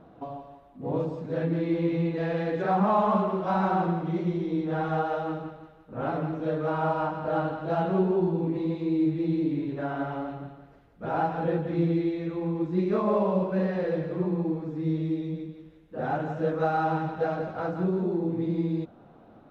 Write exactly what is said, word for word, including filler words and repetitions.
مسلمین جهان غمگینند، رمز وحدت در او می‌بینند. بهر پیروزی و بهروزی درس وحدت از او می